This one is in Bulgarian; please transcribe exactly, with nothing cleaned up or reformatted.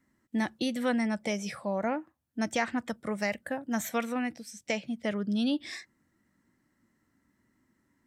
на идване на тези хора, на тяхната проверка, на свързването с техните роднини.